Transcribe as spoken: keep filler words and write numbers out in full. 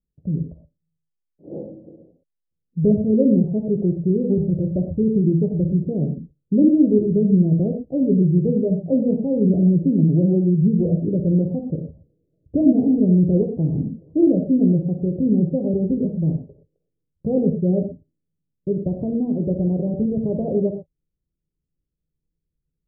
دخل المحقق السي غرفة التحقيق لصحبة شاب لم ينظر إليه ناطق أو يهز ذيله أو يحاول أن يتمه وهو يجيب أسئلة المحقق. كان أمرا متوقعا، ولكن المحققين شعروا بالإحباط. قال الشاب: التقينا عدة مرات لقضاء وقت